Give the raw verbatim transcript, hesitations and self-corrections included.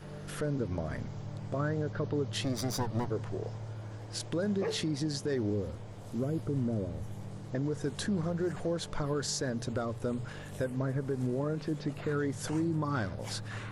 friend of mine, buying a couple of cheeses at Liverpool. Splendid cheeses they were, ripe and mellow, and with a two hundred horsepower scent about them that might have been warranted to carry three miles.